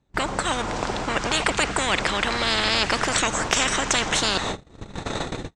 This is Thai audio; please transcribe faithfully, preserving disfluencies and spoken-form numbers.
ก็เขานี่ก็ไปโกรธเขาทำไมก็คือเขาแค่เข้าใจผิด